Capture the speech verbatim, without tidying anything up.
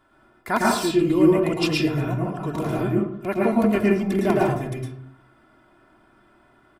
Cassio Dione Coccegliano, al contrario, racconta di aver vinto il David.